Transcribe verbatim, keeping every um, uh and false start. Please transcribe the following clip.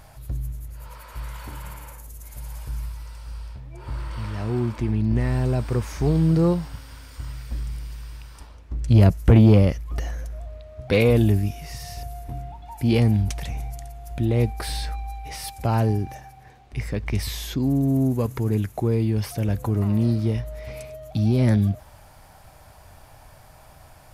Y la última, inhala profundo. Y aprieta. Pelvis, vientre, plexo, espalda. Deja que suba por el cuello hasta la coronilla y entra.